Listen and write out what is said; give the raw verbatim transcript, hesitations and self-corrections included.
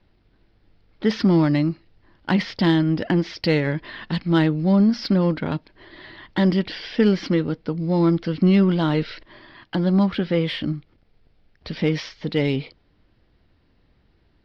This morning I stand and stare at my one snowdrop, and it fills me with the warmth of new life and the motivation to face the day.